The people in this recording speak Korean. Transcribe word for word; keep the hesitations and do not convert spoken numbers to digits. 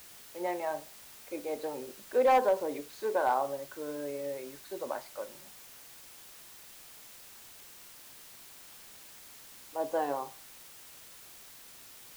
왜냐면 그게 좀 끓여져서 육수가 나오면 그 육수도 맛있거든요. 맞아요.